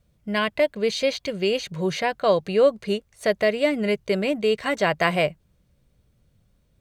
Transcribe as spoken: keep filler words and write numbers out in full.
नाटक विशिष्ट वेशभूषा का उपयोग भी सतरिया नृत्य में देखा जाता है।